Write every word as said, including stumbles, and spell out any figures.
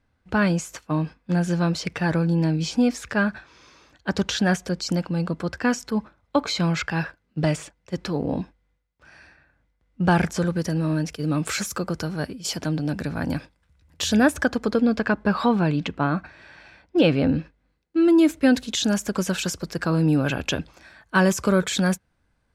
Państwo, nazywam się Karolina Wiśniewska, a to trzynasty odcinek mojego podcastu o książkach bez tytułu. Bardzo lubię ten moment, kiedy mam wszystko gotowe i siadam do nagrywania. Trzynastka to podobno taka pechowa liczba. Nie wiem, mnie w piątki trzynastego zawsze spotykały miłe rzeczy, ale skoro trzynastka